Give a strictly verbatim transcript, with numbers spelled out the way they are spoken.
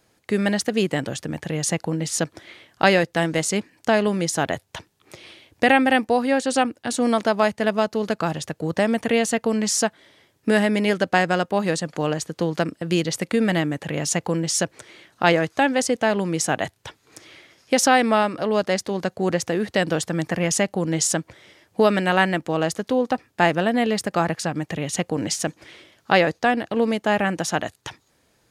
kymmenestä viiteentoista metriä sekunnissa, ajoittain vesi- tai lumisadetta. Perämeren pohjoisosa suunnalta vaihtelevaa tuulta kahdesta kuuteen metriä sekunnissa, myöhemmin iltapäivällä pohjoisen puolesta tuulta viidestä kymmeneen metriä sekunnissa, ajoittain vesi- tai lumisadetta. Ja Saimaa luoteistuulta kuudesta yhteentoista metriä sekunnissa, huomenna lännen puolesta tuulta päivällä neljästä kahdeksaan metriä sekunnissa, ajoittain lumi- tai räntäsadetta.